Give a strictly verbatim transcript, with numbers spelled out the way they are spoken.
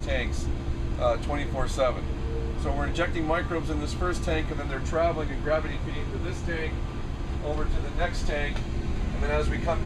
tanks uh, twenty-four seven. So we're injecting microbes in this first tank, and then they're traveling and gravity feeding to this tank, over to the next tank, and then as we come